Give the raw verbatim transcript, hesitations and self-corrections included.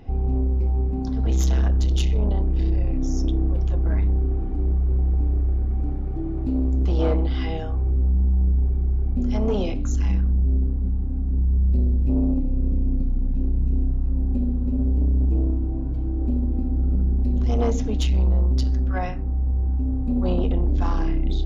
And we start to tune in first with the breath. The inhale and the exhale. And as we tune into the breath, we invite